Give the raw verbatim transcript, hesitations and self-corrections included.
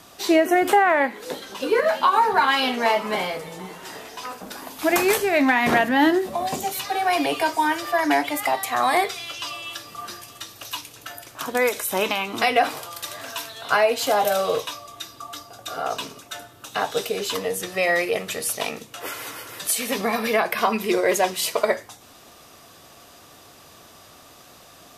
She is right there. You are Ryan Redmond. What are you doing, Ryan Redmond? Oh, I'm just putting my makeup on for America's Got Talent. How very exciting. I know. Eyeshadow um, application is very interesting to the Broadway dot com viewers, I'm sure.